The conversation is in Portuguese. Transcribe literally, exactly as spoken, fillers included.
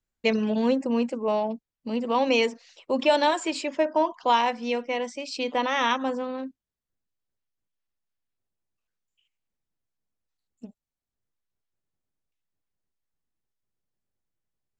É muito, muito bom. Muito bom mesmo. O que eu não assisti foi Conclave, e eu quero assistir. Tá na Amazon, né?